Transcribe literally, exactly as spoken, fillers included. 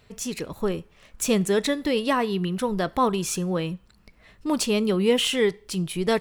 记者会，谴责针对亚裔民众的暴力行为。目前纽约市警局的